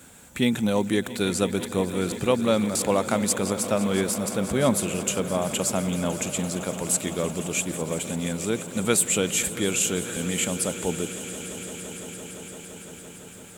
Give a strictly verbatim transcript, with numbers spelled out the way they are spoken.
Piękny obiekt zabytkowy. Problem z Polakami z Kazachstanu jest następujący, że trzeba czasami nauczyć języka polskiego albo doszlifować ten język, wesprzeć w pierwszych miesiącach pobytu